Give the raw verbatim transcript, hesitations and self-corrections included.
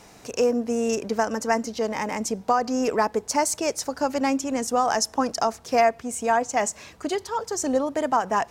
in the development of antigen and antibody rapid test kits for COVID nineteen, as well as point-of-care P C R tests. Could you talk to us a little bit about that